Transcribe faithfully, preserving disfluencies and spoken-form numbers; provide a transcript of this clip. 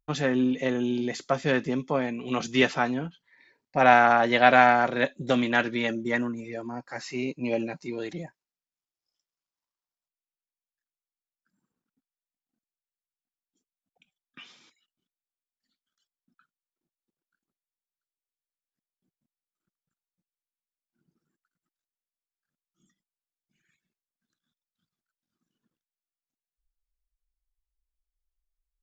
el, el espacio de tiempo en unos diez años para llegar a re- dominar bien, bien un idioma, casi nivel nativo, diría.